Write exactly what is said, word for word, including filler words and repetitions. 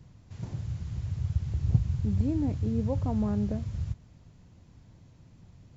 дино и его команда